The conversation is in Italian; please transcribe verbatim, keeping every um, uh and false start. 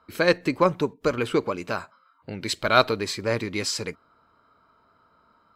difetti quanto per le sue qualità, un disperato desiderio di essere